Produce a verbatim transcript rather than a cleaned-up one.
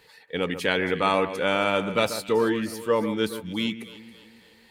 and I'll be chatting about uh, the best stories from this week.